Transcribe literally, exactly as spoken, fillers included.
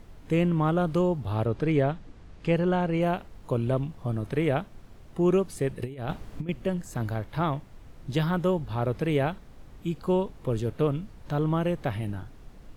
ᱛᱮᱱᱢᱟᱞᱟ ᱫᱚ ᱵᱷᱟᱨᱚᱛ ᱨᱮᱭᱟᱜ ᱠᱮᱨᱟᱞᱟ ᱨᱮᱭᱟᱜ ᱠᱳᱞᱞᱟᱢ ᱦᱚᱱᱚᱛ ᱨᱮᱭᱟᱜ ᱯᱩᱨᱩᱵ ᱥᱮᱫ ᱨᱮᱭᱟᱜ ᱢᱤᱫᱴᱟᱝ ᱥᱟᱸᱜᱷᱟᱨ ᱴᱷᱟᱣ ᱡᱟᱦᱟᱸ ᱫᱚ ᱵᱷᱟᱨᱚᱛ ᱨᱮᱭᱟᱜ ᱤᱠᱳ ᱯᱚᱨᱡᱚᱴᱚᱱ ᱛᱟᱞᱢᱟ ᱨᱮ ᱛᱟᱦᱮᱱᱟ ᱾